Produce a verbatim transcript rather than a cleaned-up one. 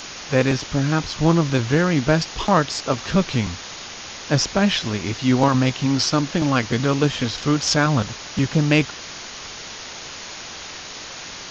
That is perhaps one of the very best parts of cooking. Especially if you are making something like a delicious fruit salad, you can make